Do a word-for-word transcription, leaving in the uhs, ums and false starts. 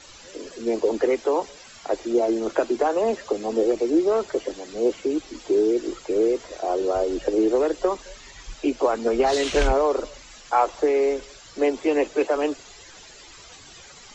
Y en concreto, aquí hay unos capitanes con nombres y apellidos, que son Messi, Piqué, Busquets, Alba y Sergi Roberto, y cuando ya el entrenador hace mención expresamente